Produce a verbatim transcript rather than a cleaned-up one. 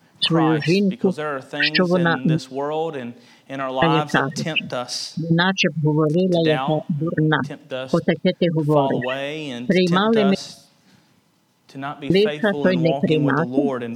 твою жінку, що вона наче б говорила, яка дурна. Отаке ти говориш. Приймали ми лиця, той не приймати.